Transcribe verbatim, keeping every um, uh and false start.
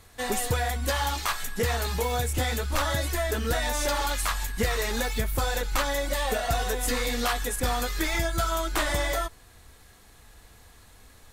We swagged out, yeah, them boys came to play. Them land sharks, yeah, they looking for the play. The other team like it's gonna be a long day.